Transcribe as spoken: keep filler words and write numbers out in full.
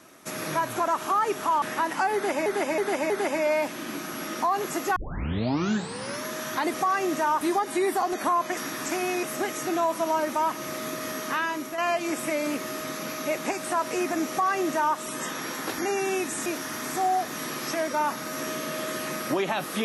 That's got a high part, and over here, over here, over here, over here, onto down. And if binder, if you want to use it on the carpet, T, switch the nozzle over, and there you see, it picks up even fine dust, leaves, salt, sugar. We have